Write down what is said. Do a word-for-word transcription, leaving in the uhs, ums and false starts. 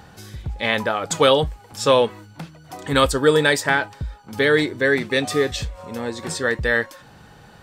and uh, twill. So, you know, it's a really nice hat. Very, very vintage, you know, as you can see right there.